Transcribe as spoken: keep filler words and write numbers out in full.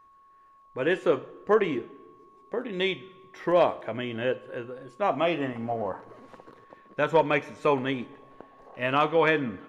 But it's a pretty, pretty neat truck. I mean, it, it's not made anymore. That's what makes it so neat. And I'll go ahead and